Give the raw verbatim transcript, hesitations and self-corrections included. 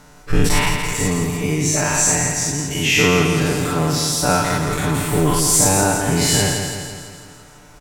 protecting his assets and ensuring that the consumer can afford to sell his